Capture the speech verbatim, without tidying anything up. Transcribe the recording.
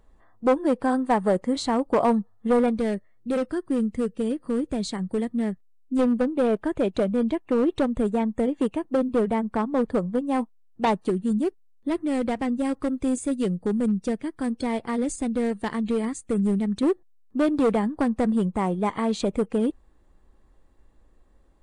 Bốn người con và vợ thứ sáu của ông, Rolander, đều có quyền thừa kế khối tài sản của Lackner. Nhưng vấn đề có thể trở nên rắc rối trong thời gian tới vì các bên đều đang có mâu thuẫn với nhau. Bà chủ duy nhất, Lackner đã bàn giao công ty xây dựng của mình cho các con trai Alexander và Andreas từ nhiều năm trước. Bên điều đáng quan tâm hiện tại là ai sẽ thừa kế.